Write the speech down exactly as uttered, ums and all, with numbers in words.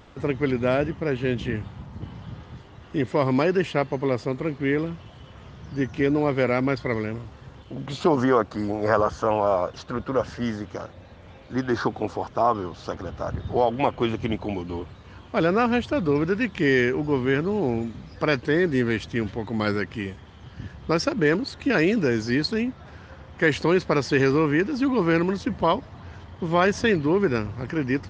tranquilidade para a gente informar e deixar a população tranquila de que não haverá mais problema. O que o senhor viu aqui em relação à estrutura física lhe deixou confortável, secretário? Ou alguma coisa que lhe incomodou? Olha, não resta dúvida de que o governo pretende investir um pouco mais aqui. Nós sabemos que ainda existem questões para ser resolvidas e o governo municipal vai, sem dúvida, acredito,